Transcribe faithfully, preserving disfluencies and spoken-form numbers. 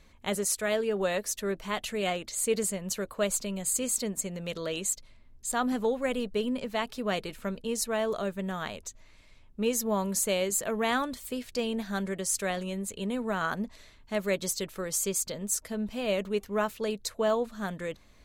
As Australia works to repatriate citizens requesting assistance in the Middle East, some have already been evacuated from Israel overnight. Miz Wong says around fifteen hundred Australians in Iran have registered for assistance, compared with roughly twelve hundred